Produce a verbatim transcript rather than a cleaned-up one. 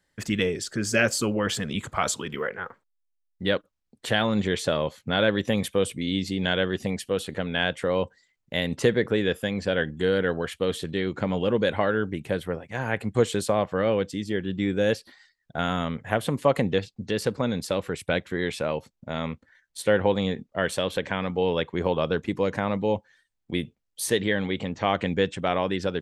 fifty days, because that's the worst thing that you could possibly do right now. Yep. Challenge yourself. Not everything's supposed to be easy. Not everything's supposed to come natural. And typically the things that are good or we're supposed to do come a little bit harder because we're like, ah, I can push this off, or, oh, it's easier to do this. Um, have some fucking dis- discipline and self-respect for yourself. Um, start holding ourselves accountable like we hold other people accountable. We sit here and we can talk and bitch about all these other